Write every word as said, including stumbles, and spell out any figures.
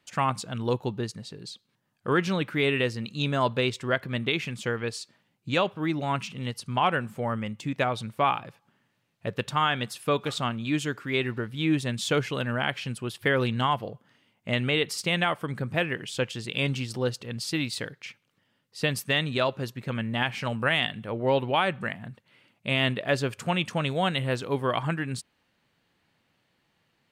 restaurants, and local businesses. Originally created as an email-based recommendation service, Yelp relaunched in its modern form in two thousand five. At the time, its focus on user-created reviews and social interactions was fairly novel, and made it stand out from competitors such as Angie's List and CitySearch. Since then, Yelp has become a national brand, a worldwide brand, and as of twenty twenty-one, it has over one hundred